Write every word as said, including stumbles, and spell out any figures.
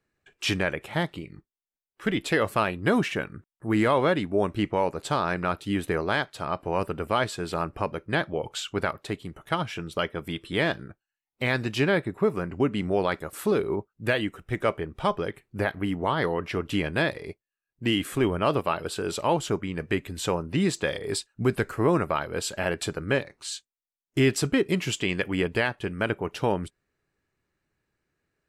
Genetic hacking. Pretty terrifying notion. We already warn people all the time not to use their laptop or other devices on public networks without taking precautions like a V P N, and the genetic equivalent would be more like a flu that you could pick up in public that rewired your D N A. The flu and other viruses also being a big concern these days, with the coronavirus added to the mix. It's a bit interesting that we adapted medical terms